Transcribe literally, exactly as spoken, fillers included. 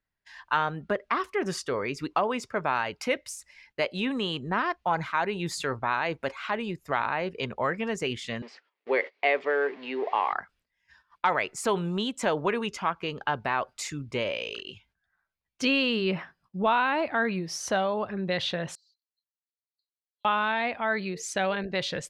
Um, but after the stories, we always provide tips that you need, not on how do you survive, but how do you thrive in organizations wherever you are. All right. So Mita, what are we talking about today? D, why are you so ambitious? Why are you so ambitious?